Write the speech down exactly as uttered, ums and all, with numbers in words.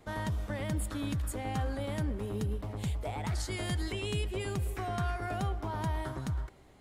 My friends keep telling me that I should leave you for